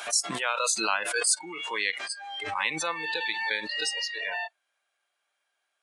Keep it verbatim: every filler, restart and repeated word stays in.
Im letzten Jahr das Live at School Projekt, gemeinsam mit der Big Band des S W R.